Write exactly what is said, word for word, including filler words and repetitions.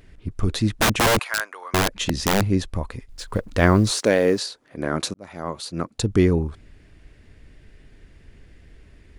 He put his bedroom candle and matches in his pocket, crept downstairs and out of the house, and up to Bill.